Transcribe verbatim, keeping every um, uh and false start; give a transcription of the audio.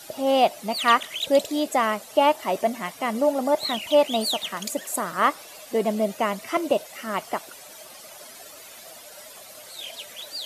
เพศนะคะเพื่อที่จะแก้ไขปัญหาการล่วงละเมิดทางเพศในสถานศึกษาโดยดำเนินการขั้นเด็ดขาดกับ